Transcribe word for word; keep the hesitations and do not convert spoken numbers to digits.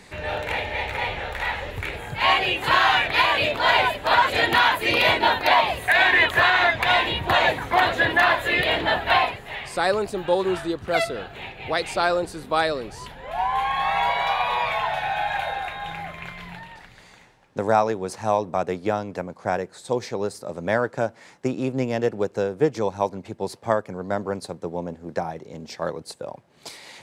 Anytime, any place, punch a Nazi in the face. Anytime, any place, punch a Nazi in the face. Silence emboldens the oppressor. White silence is violence. The rally was held by the Young Democratic Socialists of America. The evening ended with a vigil held in People's Park in remembrance of the woman who died in Charlottesville.